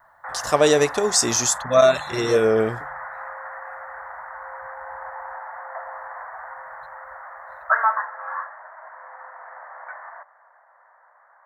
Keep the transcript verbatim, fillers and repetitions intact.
qui travaille avec toi ou c'est juste toi et euh...